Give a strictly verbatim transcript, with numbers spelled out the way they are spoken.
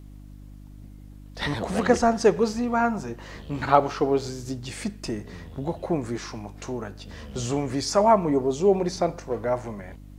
kuvuga za nzego z'ibanze nta bushobozi zigifite bwo kumvisha umuturage zumvisa wa muyobozi wo muri central government